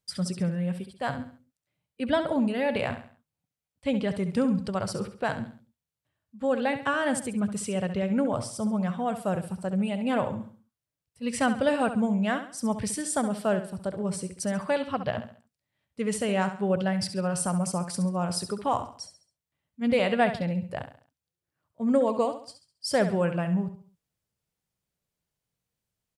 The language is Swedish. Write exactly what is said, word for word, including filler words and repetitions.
från sekunden jag fick den. Ibland ångrar jag det. Tänker att det är dumt att vara så öppen. Borderline är en stigmatiserad diagnos som många har förutfattade meningar om. Till exempel har jag hört många som har precis samma förutfattad åsikt som jag själv hade. Det vill säga att borderline skulle vara samma sak som att vara psykopat. Men det är det verkligen inte. Om något så är borderline mot